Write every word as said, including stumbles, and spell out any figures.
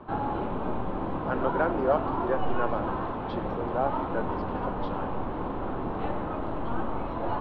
Hanno grandi occhi diretti in avanti, circondati da dischi facciali.